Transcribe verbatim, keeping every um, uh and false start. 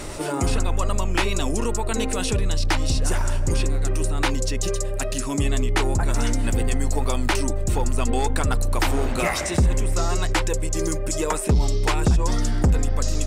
Mushanga mbona mamlena uropoka nikiwa shori na shikisha. Mushanga katusa na nichekiki akihomie na nitoka. Na venye miukonga mtru form za mboka na kukafunga. Shtisha tu sana itabidi mimpigia wase wa mpasho. Utanipatini